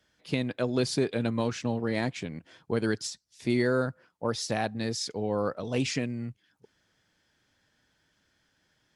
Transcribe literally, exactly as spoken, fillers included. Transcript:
can elicit an emotional reaction, whether it's fear or sadness or elation.